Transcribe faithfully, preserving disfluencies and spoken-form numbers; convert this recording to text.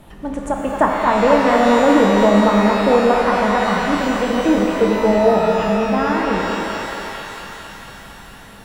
มันจะจะไปจับไฟได้ยังไงเราอยู่ในโรงพยาบาลนะคุณเราถ่ายสถานที่จริงๆไม่ได้อยู่ในสตูดิโอทำไม่ได้